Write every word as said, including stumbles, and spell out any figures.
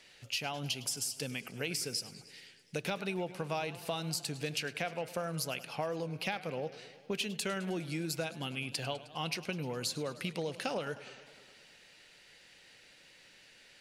challenging systemic racism. The company will provide funds to venture capital firms like Harlem Capital, which in turn will use that money to help entrepreneurs who are people of color